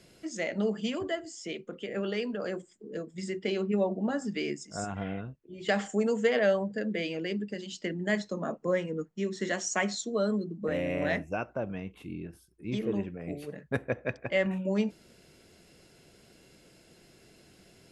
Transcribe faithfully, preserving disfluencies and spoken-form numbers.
Pois é, no Rio deve ser, porque eu lembro, eu, eu visitei o Rio algumas vezes Aham. e já fui no verão também. Eu lembro que a gente terminar de tomar banho no Rio, você já sai suando do banho, não É é? exatamente isso, Que infelizmente. loucura! É muito